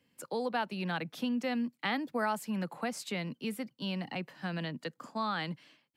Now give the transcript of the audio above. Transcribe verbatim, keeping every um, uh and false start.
It's all about the United Kingdom, and we're asking the question, is it in a permanent decline?